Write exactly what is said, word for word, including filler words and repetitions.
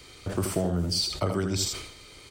performance over this